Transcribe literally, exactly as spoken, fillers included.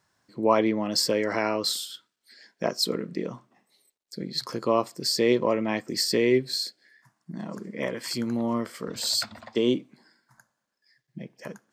Why do you want to sell your house? That sort of deal. So you just click off the save, automatically saves. Now we add a few more for state. Make that